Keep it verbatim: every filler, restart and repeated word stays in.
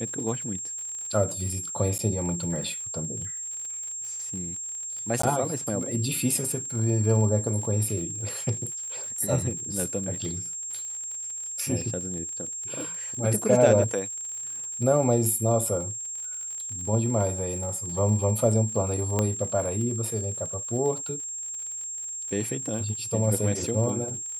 que eu gosto muito. Ah, tu visit- conheceria muito o México também. Sim. Mas você Ah, fala espanhol é bem? difícil você viver um lugar que eu não conheceria. Estados Não, eu Unidos, também. aqueles. É, Estados Unidos. Então. Eu Mas, tenho curiosidade cara, até. não, mas, nossa, bom demais aí. Nossa, vamos, vamos fazer um plano aí. Eu vou ir pra Paraíba, você vem cá pra Porto, a Perfeitão. gente A toma gente uma vai conhecer o mundo. cervejona.